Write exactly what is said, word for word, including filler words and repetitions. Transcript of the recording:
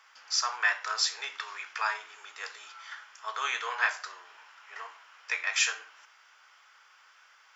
some matters, you need to reply immediately, although you don't have to, you know, take action.